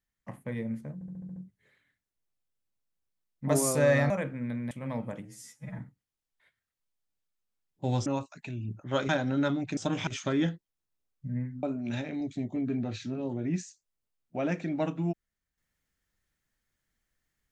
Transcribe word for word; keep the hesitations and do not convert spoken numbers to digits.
حرفيا فاهم. بس آه، هو يعني أعتقد ان برشلونه وباريس يعني. هو أنا أوافقك الرأي يعني. أنا ممكن صراحة شوية مم. النهائي ممكن يكون بين برشلونة وباريس، ولكن برضو